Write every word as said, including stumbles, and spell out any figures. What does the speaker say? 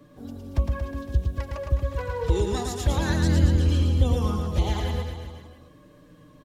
You must try to ignore that.